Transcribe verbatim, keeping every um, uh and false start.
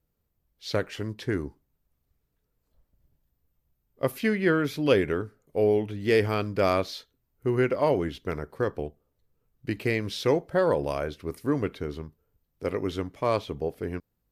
Section two. A few years later, old Jehan Daas, who had always been a cripple, became so paralyzed with rheumatism that it was impossible for him